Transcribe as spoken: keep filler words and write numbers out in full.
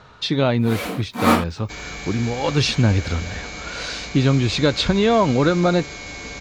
씨가 이 노래 듣고 싶다고 해서 우리 모두 신나게 들었네요. 이정주 씨가 천희 형 오랜만에